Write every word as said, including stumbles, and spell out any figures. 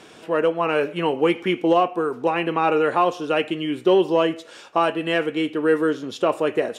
where I don't want to, you know, wake people up or blind them out of their houses, I can use those lights uh, to navigate the rivers and stuff like that.